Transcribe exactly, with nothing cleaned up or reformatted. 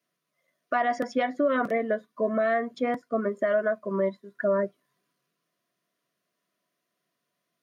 Para saciar su hambre, los comanches comenzaron a comer sus caballos.